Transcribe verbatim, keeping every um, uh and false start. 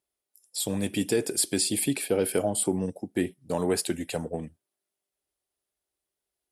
Son épithète spécifique fait référence au mont Koupé, dans l'ouest du Cameroun.